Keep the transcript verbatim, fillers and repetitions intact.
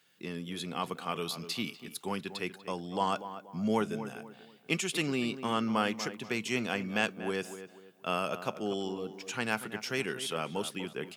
in using avocados in tea. It's going to take a lot more than that. Interestingly, on my trip to Beijing, I met with uh, a couple China-Africa traders, uh, mostly they're